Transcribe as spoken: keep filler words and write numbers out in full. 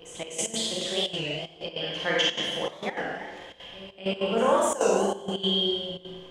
displacement between Trojan and Fort here. But also, we